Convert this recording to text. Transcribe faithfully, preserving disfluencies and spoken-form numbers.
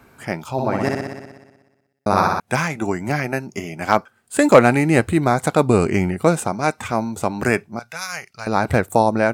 แข่งเข้ามาแย่งตลาดได้โดยง่ายนั่นเองนะครับซึ่งก่อนหน้านี้เนี่ยพี่มาร์ค ซักเคอร์เบิร์กเองเนี่ยก็สามารถทำสำเร็จมาได้หลายๆแพลตฟอร์มแล้ว